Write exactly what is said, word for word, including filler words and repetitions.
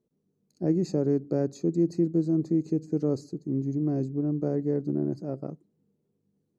اگه شرایط بد شد یه تیر بزن توی کتف راستت، اینجوری مجبورن برگردوننت عقب.